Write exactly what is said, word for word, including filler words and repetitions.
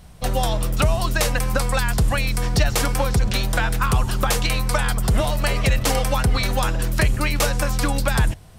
Wall throws in the flash freeze just to push a Geek Fam out, but Geek Fam won't make it into a one v one. Victory versus two bad.